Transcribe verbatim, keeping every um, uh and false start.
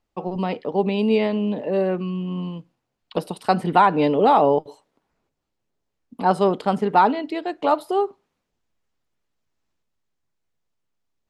Roma Rumänien, ähm, das ist doch Transsilvanien, oder auch? Also Transsilvanien direkt, glaubst du?